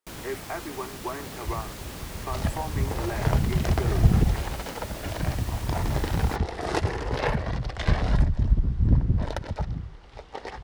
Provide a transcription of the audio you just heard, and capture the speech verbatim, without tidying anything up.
If everyone went around, transforming the land into gold.